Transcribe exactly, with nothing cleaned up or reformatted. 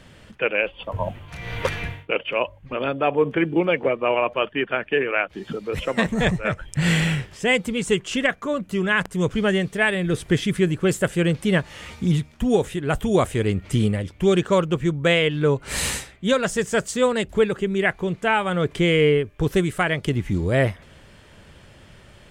interessano. Perciò me ne andavo in tribuna e guardavo la partita anche gratis. Perciò Senti mister, ci racconti un attimo, prima di entrare nello specifico di questa Fiorentina, il tuo, la tua Fiorentina, il tuo ricordo più bello? Io ho la sensazione, quello che mi raccontavano, è che potevi fare anche di più, eh?